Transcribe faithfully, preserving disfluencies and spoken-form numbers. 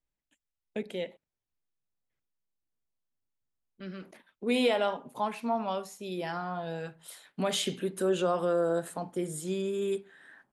Ok. Mhm. Oui, alors franchement, moi aussi, hein, euh, moi, je suis plutôt genre euh, fantasy.